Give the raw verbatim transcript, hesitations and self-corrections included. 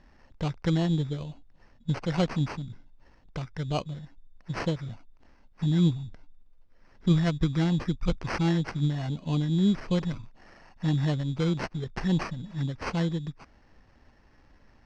Doctor Mandeville, Mister Hutchinson, Doctor Butler, et cetera, in England, who have begun to put the science of man on a new footing and have engaged the attention and excited